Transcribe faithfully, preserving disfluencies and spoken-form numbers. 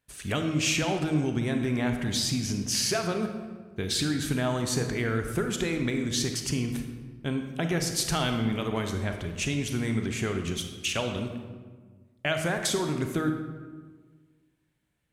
Young Sheldon will be ending after season seven. The series finale set to air Thursday, May the sixteenth. And I guess it's time. I mean, otherwise they'd have to change the name of the show to just Sheldon. F X ordered a third...